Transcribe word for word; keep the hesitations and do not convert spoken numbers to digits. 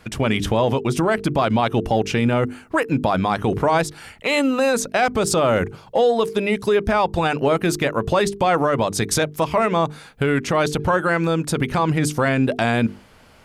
twenty twelve. It was directed by Michael Polcino, written by Michael Price. In this episode, all of the nuclear power plant workers get replaced by robots, except for Homer, who tries to program them to become his friend and